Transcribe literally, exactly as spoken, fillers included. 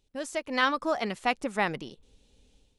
Most economical and effective remedy.